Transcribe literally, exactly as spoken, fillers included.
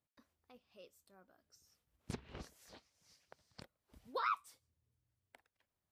I hate Starbucks. What?